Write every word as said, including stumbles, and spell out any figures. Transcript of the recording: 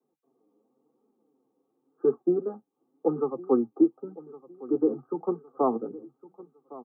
Für viele unserer Politiken, die wir in Zukunft fordern,